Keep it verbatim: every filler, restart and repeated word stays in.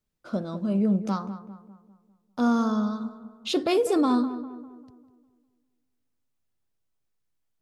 可能会用到。啊，是杯子吗？